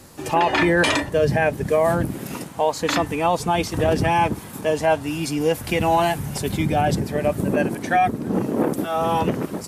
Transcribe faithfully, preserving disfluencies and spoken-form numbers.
Top here does have the guard. Also, something else nice it does have it does have the easy lift kit on it, so two guys can throw it up in the bed of a truck. Um,